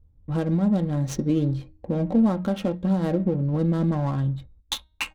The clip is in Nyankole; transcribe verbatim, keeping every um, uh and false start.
harimu abanansi baingi kwonka owakashatu aharibo niwe maama wangye.